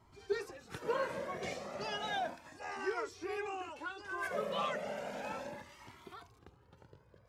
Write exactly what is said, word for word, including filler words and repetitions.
This is blasphemy! You're able to cancel the Lord!